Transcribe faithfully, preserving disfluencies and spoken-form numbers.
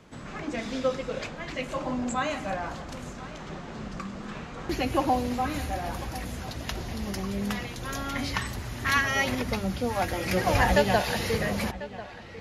マリちゃん金取ってくる。マリちゃん今日本番やから。マリちゃん今日本番やから。はい、ゆうこも今日は大丈夫。ありがとう。